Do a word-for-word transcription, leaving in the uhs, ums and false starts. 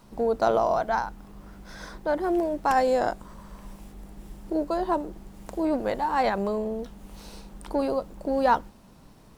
กูตลอดอะแล้วถ้ามึงไปอะกูก็ทำกูอยู่ไม่ได้อะมึงกูอยู่กูอยาก